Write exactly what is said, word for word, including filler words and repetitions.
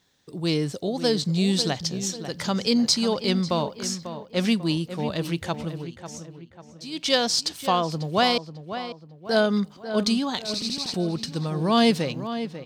with all with those all newsletters, those newsletters that come into that come your into inbox, inbox every week every or every couple of weeks? Do you just file them away, them, or do you actually look forward to them arriving